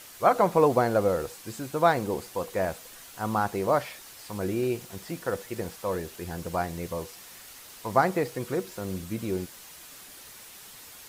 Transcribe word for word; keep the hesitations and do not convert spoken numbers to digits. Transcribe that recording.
Welcome fellow wine lovers, this is the Wine Ghost podcast. I'm Mate Vash, sommelier and seeker of hidden stories behind the wine labels. For wine tasting clips and video